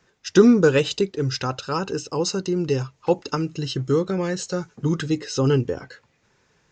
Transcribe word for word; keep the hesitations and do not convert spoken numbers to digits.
Stimmberechtigt im Stadtrat ist außerdem der hauptamtliche Bürgermeister Ludwig Sonnenberg.